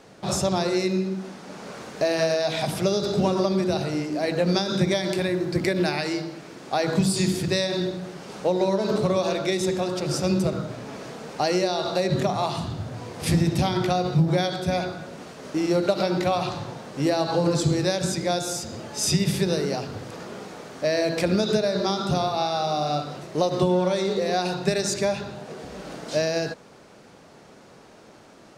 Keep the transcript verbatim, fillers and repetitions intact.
سنين حفلات كون لمدة هي أي دمان تجان كنا يتجنّا عي أي كوسي فدان واللورن كروه هرجيسة كالتشر سنتر أي قيب كأه فديتان كبوجاكته يودقن كه يا قون سويدار سجاس سيف ذايا كلمة دري مانتها للدوري درسكه